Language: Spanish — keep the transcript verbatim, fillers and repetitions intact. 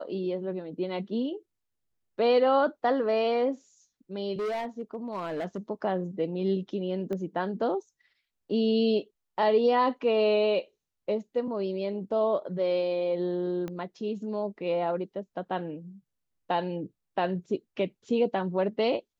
y es lo que me tiene aquí, pero tal vez me iría así como a las épocas de mil quinientos y tantos y haría que este movimiento del machismo que ahorita está tan, tan, tan, si- que sigue tan fuerte,